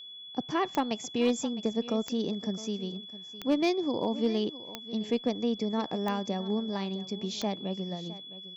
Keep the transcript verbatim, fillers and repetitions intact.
Apart from experiencing difficulty in conceiving, women who ovulate infrequently do not allow their womb lining to be shed regularly.